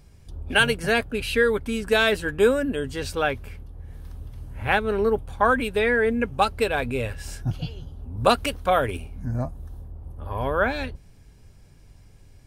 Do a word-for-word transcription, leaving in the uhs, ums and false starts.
Not exactly sure what these guys are doing. They're just like having a little party there in the bucket, I guess. Okay. Bucket party. Yeah. All right.